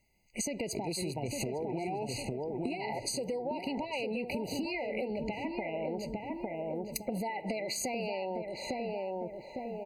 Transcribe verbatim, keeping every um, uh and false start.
Because it goes back this to is before it went off? Yeah, so they're walking by, and you can hear in the background that they're saying, they're saying,